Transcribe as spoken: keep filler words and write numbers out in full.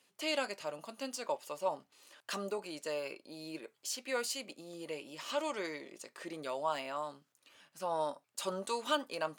디테일하게 다룬 컨텐츠가 없어서 감독이 이제 이 십이월 십이일에 이 하루를 이제 그린 영화예요. 그래서 전두환이란